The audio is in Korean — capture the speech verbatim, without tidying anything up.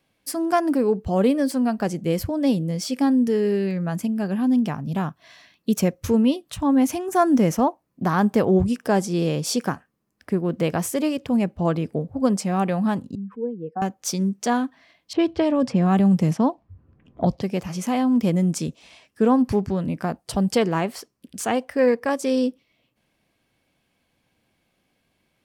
순간 그리고 버리는 순간까지 내 손에 있는 시간들만 생각을 하는 게 아니라 이 제품이 처음에 생산돼서 나한테 오기까지의 시간 그리고 내가 쓰레기통에 버리고 혹은 재활용한 이후에 얘가 진짜 실제로 재활용돼서 어떻게 다시 사용되는지 그런 부분 그러니까 전체 라이프 사이클까지